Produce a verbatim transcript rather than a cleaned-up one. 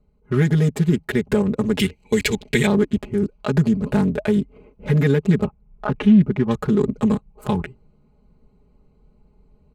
Regulatory crackdown ꯑꯃꯒꯤ ꯑꯣꯏꯊꯣꯛꯄ ꯌꯥꯕ ꯏꯊꯤꯜ ꯑꯗꯨꯒꯤ ꯃꯇꯥꯡꯗ ꯑꯩ ꯍꯦꯟꯒꯠꯂꯛꯂꯤꯕ ꯑꯀꯤꯕꯒꯤ ꯋꯥꯈꯜꯂꯣꯟ ꯑꯃ ꯐꯥꯎꯔꯤ꯫